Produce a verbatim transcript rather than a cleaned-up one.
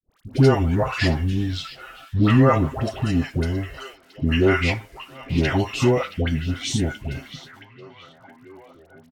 Biens et marchandises demeurent le propriétaire, que l'agent les reçoit et les destinataires.